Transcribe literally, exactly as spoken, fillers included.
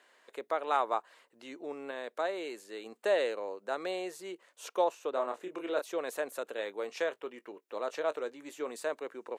che parlava di un paese intero da mesi scosso da una fibrillazione senza tregua, incerto di tutto, lacerato da divisioni sempre più profonde